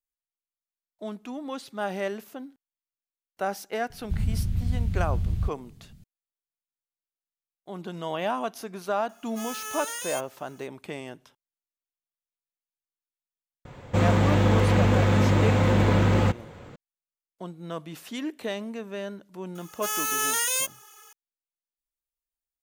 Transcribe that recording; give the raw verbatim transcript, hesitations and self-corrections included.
Und du musst mir helfen, dass er zum christlichen Glauben kommt. Und der Neue hat sie gesagt, du musst Pott werden von dem Kind. Er muss das bestimmt. Und noch wie viel kennen gewesen, wo einen Potto gerufen haben.